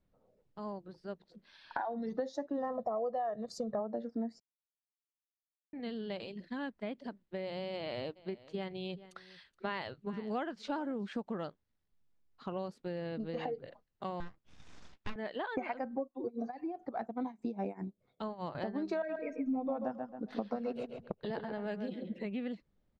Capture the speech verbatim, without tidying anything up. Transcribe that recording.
اه بالظبط. او مش ده الشكل اللي انا متعوده نفسي متعوده اشوف نفسي. ان ال- الخامة بتاعتها ب... بت يعني مع مجرد شهر وشكرا. خلاص ب... ب... دي حاجه ب... اه انا لا في انا حاجات برضو الغاليه بتبقى ثمنها فيها يعني. اه طب انا وانت رايك ايه في الموضوع ده، بتفضلي ايه؟ لا انا بجيب بجيب الحاجة